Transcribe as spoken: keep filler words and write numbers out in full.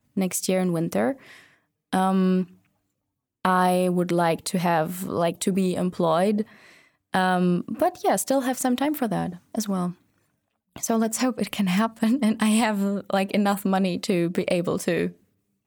next year in winter. Um, I would like to have, like, to be employed. Um, but yeah, still have some time for that as well. So let's hope it can happen and I have, like, enough money to be able to